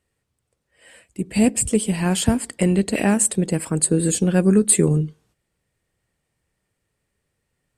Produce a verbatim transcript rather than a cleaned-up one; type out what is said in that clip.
Die päpstliche Herrschaft endete erst mit der Französischen Revolution.